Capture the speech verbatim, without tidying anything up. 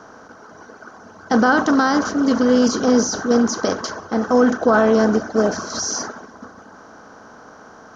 About a mile from the village is Winspit, an old quarry on the cliffs.